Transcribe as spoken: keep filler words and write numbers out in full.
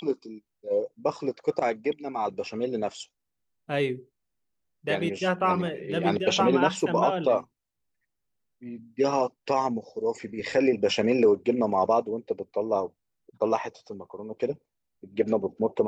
بخلط ال- بخلط قطع الجبنه مع البشاميل نفسه. ايوه، ده يعني بيديها مش طعم يعني ده يعني بيديها طعم البشاميل نفسه احسن بقى ولا بقطع، ايه؟ بيديها طعم خرافي، بيخلي البشاميل والجبنه مع بعض، وانت بتطلع بتطلع حته المكرونه كده، الجبنه بتمط